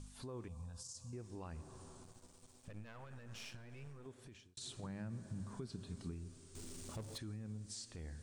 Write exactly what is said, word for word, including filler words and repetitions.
floating in a sea of light, and now and then shining little fishes swam inquisitively up to him and stared.